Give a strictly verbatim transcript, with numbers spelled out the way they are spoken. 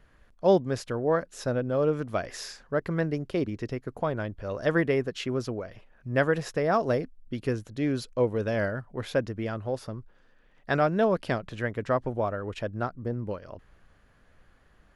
Old Mister Worrett sent a note of advice, recommending Katie to take a quinine pill every day that she was away, never to stay out late, because the dews over there were said to be unwholesome, and on no account to drink a drop of water which had not been boiled.